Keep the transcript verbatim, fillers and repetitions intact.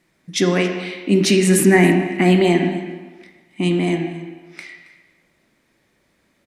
joy in Jesus' name. Amen. Amen.